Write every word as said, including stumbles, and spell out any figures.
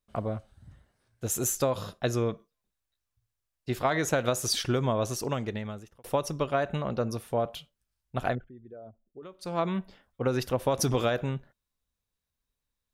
Aber das ist doch, also die Frage ist halt, was ist schlimmer, was ist unangenehmer, sich darauf vorzubereiten und dann sofort nach einem Spiel wieder Urlaub zu haben oder sich darauf vorzubereiten